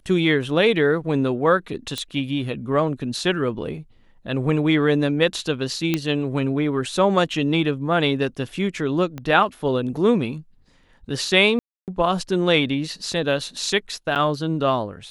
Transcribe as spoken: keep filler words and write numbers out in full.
Two years later, when the work at Tuskegee had grown considerably, and when we were in the midst of a season when we were so much in need of money that the future looked doubtful and gloomy, the same Boston ladies sent us six thousand dollars.